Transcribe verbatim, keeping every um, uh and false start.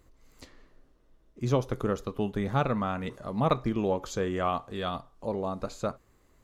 Isosta Kyröstä tultiin Härmään Martin luokse ja, ja ollaan tässä